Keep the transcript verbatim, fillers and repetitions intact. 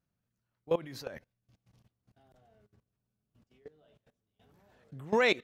What would you say? Um, deer, like, as an animal? Great.